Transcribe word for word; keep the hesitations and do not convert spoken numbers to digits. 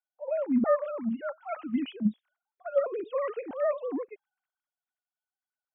Well, we welcome your contributions. I always work in